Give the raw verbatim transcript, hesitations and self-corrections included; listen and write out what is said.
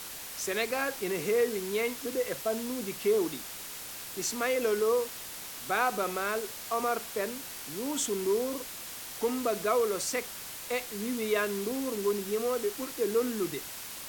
Sénégal ina heewi ñeeñɗuɓe e fannuuji keewɗi. Ismaïla Lo, Baba Maal, Omar Pène, Youssou Ndour, Kumba Gawlo Seck e Viviane Ndour ngoni yimooɓe ɓurɓe lollude.